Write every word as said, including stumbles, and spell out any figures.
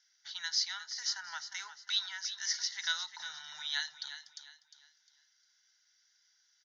Imaginación de San Mateo Piñas es clasificado como muy alto.